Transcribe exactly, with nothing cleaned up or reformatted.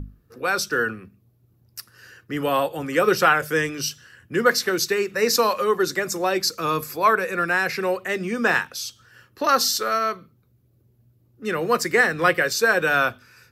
Western. Meanwhile, on the other side of things, New Mexico State, they saw overs against the likes of Florida International and UMass. Plus, uh, you know, once again, like I said, uh,